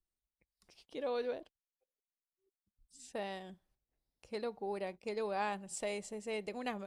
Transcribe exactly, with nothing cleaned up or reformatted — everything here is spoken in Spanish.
Quiero volver. Sí. Qué locura, qué lugar. Sí, sí, sí. Tengo unas,